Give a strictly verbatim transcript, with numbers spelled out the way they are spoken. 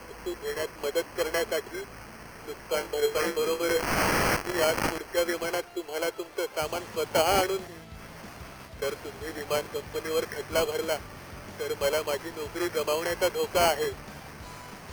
घेण्यात मदत करण्यासाठी बरोबर या पुढच्या विमानात तुम्हाला तुमचं सामान स्वतः आणून जर तुम्ही विमान कंपनीवर खटला भरला तर मला माझी नोकरी गमावण्याचा धोका आहे.